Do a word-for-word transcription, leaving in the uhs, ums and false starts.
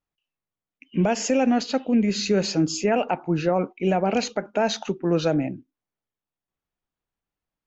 Va ser la nostra condició essencial a Pujol i la va respectar escrupolosament.